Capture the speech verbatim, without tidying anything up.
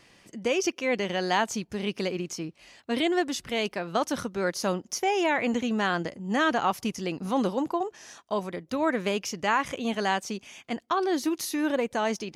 Deze keer de Relatieperikelen-editie, waarin we bespreken wat er gebeurt zo'n twee jaar en drie maanden na de aftiteling van de romcom, over de doordeweekse dagen in je relatie en alle zoetzure details die